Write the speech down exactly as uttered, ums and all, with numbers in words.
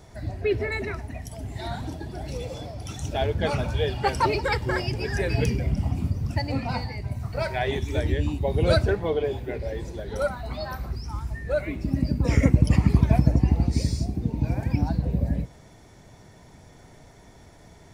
पीछे ना जाओ। शाहरुख खान नाच रहे राइस लगे बगल వచ్చాడు बगल వెళ్ళిపోయాడు राइस लगे